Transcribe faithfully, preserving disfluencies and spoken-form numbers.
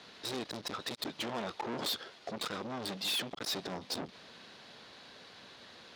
est interdite durant la course, contrairement aux éditions précédentes.